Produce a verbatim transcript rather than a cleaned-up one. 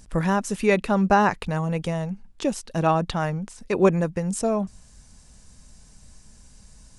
Perhaps if he had come back now and again, just at odd times, it wouldn't have been so.